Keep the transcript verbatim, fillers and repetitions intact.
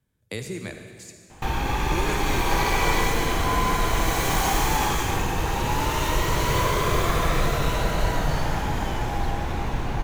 Esimerkiksi